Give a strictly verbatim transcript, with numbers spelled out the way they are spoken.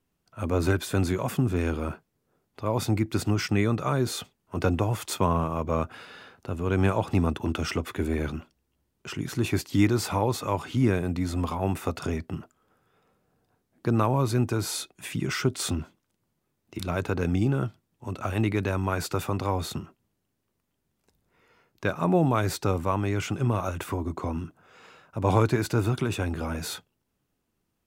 Aber selbst wenn sie offen wäre, draußen gibt es nur Schnee und Eis und ein Dorf zwar, aber da würde mir auch niemand Unterschlupf gewähren. Schließlich ist jedes Haus auch hier in diesem Raum vertreten. Genauer sind es vier Schützen, die Leiter der Mine und einige der Meister von draußen. Der Ammo-Meister war mir ja schon immer alt vorgekommen, aber heute ist er wirklich ein Greis.